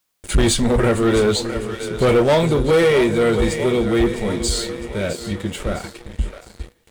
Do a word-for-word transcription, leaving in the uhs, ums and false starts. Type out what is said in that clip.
threesome or whatever it is, but along the way there are these little waypoints that you can track.